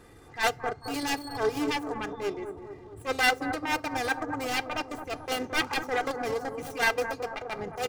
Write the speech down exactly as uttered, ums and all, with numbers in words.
cae cortinas cobijas o manteles. Se le hace un llamado también a la comunidad para que esté atenta a solo los medios oficiales del departamento de